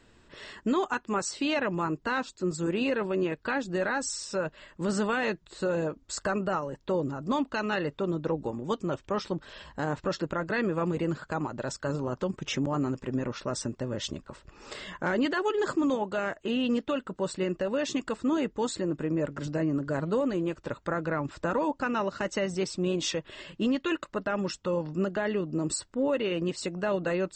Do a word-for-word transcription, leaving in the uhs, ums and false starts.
Но атмосфера, монтаж, цензурирование каждый раз вызывают скандалы то на одном канале, то на другом. Вот в, прошлом, в прошлой программе вам Ирина Хакамада рассказывала о том, почему она, например, ушла с эн тэ вэ-шников. Недовольных много, и не только после эн тэ вэ-шников, но и после, например, «Гражданина Гордона» и некоторых программ второго канала, хотя здесь меньше. И не только потому, что в многолюдном споре не всегда удается